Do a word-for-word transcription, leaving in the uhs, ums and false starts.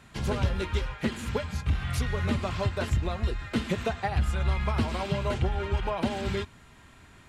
Trying to get hit switched to another hoe that's lonely. Hit the ass and I'm out. I wanna roll with my homie.